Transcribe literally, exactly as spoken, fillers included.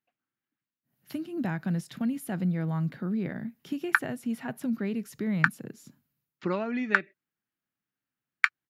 Thinking back on his twenty-seven-year-long career, Kike says he's had some great experiences. Probably the